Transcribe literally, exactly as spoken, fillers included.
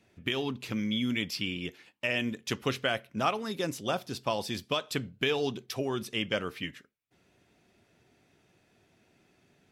build community and to push back not only against leftist policies, but to build towards a better future.